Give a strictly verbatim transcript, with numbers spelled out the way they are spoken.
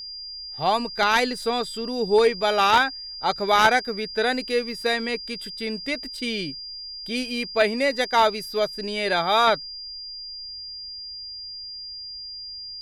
हम काल्हिसँ शुरू होयवला अखबारक वितरणके विषयमे किछु चिन्तित छी। की ई पहिने जकाँ विश्वसनीय रहत?